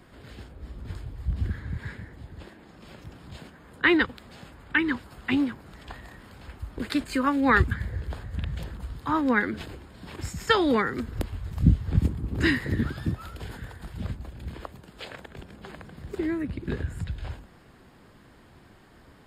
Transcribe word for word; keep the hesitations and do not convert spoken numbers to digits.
I know, I know, I know. Look at you, all warm. All warm. So warm. You're the cutest.